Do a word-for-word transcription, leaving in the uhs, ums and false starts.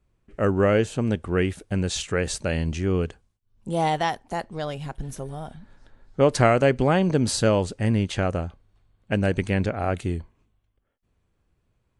arose from the grief and the stress they endured. Yeah, that, that really happens a lot. Well, Tara, they blamed themselves and each other, and they began to argue.